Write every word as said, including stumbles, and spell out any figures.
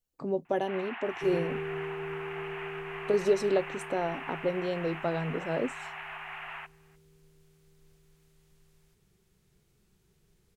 como para mí, porque pues yo soy la que está aprendiendo y pagando, ¿sabes?